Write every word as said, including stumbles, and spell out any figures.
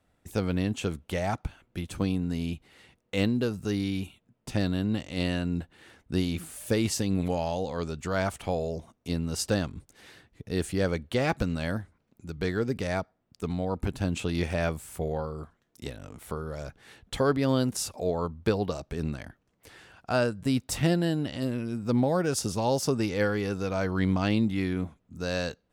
of an inch of gap between the end of the tenon and the facing wall or the draft hole in the stem. If you have a gap in there, the bigger the gap, the more potential you have for, you know, for uh, turbulence or buildup in there. Uh, the tenon, uh, the mortise is also the area that I remind you that